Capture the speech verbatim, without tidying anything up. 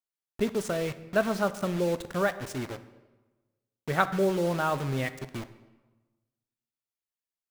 People say, let us have some law to correct this evil. We have more law now than we execute.